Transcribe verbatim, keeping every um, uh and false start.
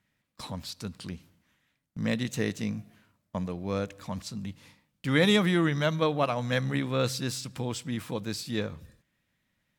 constantly. Meditating on the Word constantly. Do any of you remember what our memory verse is supposed to be for this year?